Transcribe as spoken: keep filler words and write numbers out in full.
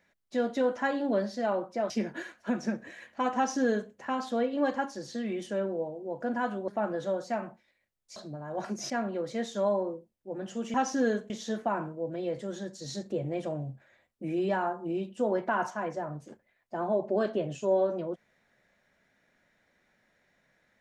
就就它英文是要叫起来，反正它它是它，所以因为它只吃鱼，所以我我跟它如果饭的时候，像什么来忘记，像有些时候我们出去，它是去吃饭，我们也就是只是点那种鱼呀、啊、鱼作为大菜这样子，然后不会点说牛。